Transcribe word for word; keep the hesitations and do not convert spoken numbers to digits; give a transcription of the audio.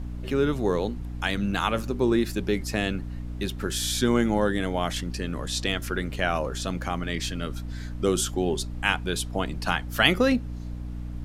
speculative world. I am not of the belief the Big Ten is pursuing Oregon and Washington or Stanford and Cal or some combination of those schools at this point in time. Frankly,